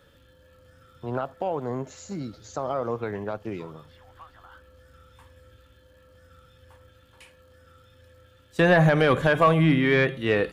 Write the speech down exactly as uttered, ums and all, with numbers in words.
你拿爆能器上二楼和人家队友吗？现在还没有开放预约，也